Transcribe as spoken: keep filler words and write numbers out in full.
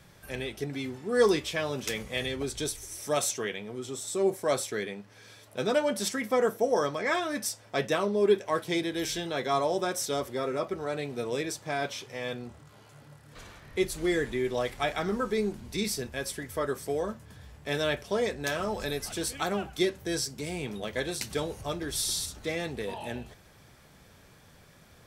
And it can be really challenging, and it was just frustrating. It was just so frustrating. And then I went to Street Fighter four. I'm like, ah, it's... I downloaded Arcade Edition. I got all that stuff. Got it up and running, the latest patch, and... It's weird, dude. Like, I, I remember being decent at Street Fighter four, and then I play it now, and it's just... I don't get this game. Like, I just don't understand it. And...